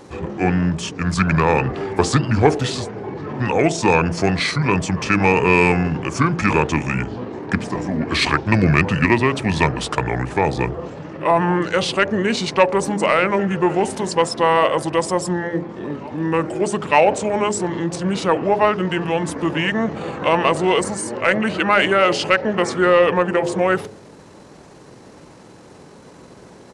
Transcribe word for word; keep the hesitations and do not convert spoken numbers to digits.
und in Seminaren. Was sind die häufigsten Aussagen von Schülern zum Thema ähm, Filmpiraterie? Gibt es da so erschreckende Momente ihrerseits, wo sie sagen, das kann doch nicht wahr sein? Ähm, erschreckend nicht. Ich glaube, dass uns allen irgendwie bewusst ist, was da, also dass das ein, eine große Grauzone ist und ein ziemlicher Urwald, in dem wir uns bewegen. Ähm, also es ist eigentlich immer eher erschreckend, dass wir immer wieder aufs Neue